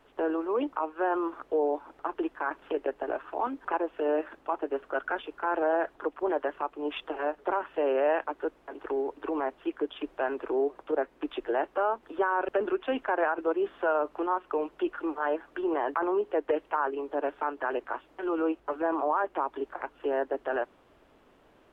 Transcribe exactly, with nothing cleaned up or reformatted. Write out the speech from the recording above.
stelului. Avem o aplicație de telefon care se poate descărca și care propune de fapt niște trasee atât pentru drumeții cât și pentru ture bicicletă. Iar pentru cei care ar dori să cunoască un pic mai bine anumite detalii interesante ale castelului, avem o altă aplicație de telefon